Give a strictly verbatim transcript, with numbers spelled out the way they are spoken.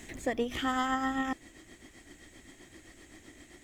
สวัสดีค่ะ